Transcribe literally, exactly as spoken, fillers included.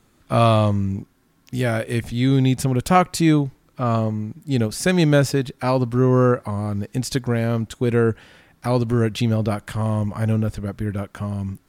Um, yeah, if you need someone to talk to, um, you know, send me a message, Al the Brewer on Instagram, Twitter, al the brewer at gmail dot com, I know nothing about beer dot com.